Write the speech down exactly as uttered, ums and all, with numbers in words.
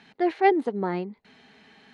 They're friends of mine.